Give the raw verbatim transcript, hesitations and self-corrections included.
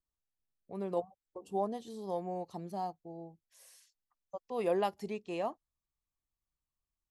오늘 너무 조언해 주셔서 너무 감사하고 또 연락 드릴게요.